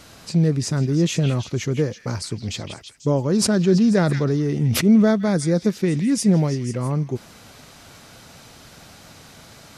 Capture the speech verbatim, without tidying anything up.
نویسنده شناخته شده محسوب می شود. با آقای سجادی درباره این فیلم و وضعیت فعلی سینمای ایران گفت.